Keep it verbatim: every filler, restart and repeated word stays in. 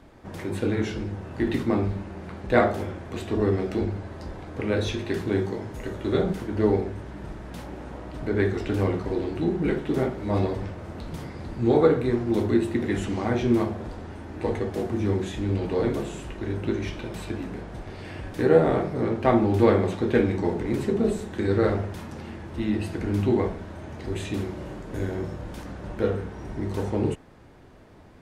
cancellation. Kaip tik man teko pastaruoju metu praleisti šiek tiek laiko lėktuve, prabėgau beveik aštuoniolika valandų lėktuve. Mano nuovargį labai stipriai sumažino tokio pobūdžio ausinių naudojimas, kurie turi šitą savybę. Yra tam naudojamas Kotelnikovo principas, tai yra į stiprintuvą ausinių per mikrofonus